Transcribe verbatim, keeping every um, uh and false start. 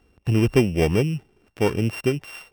And with a woman, for instance,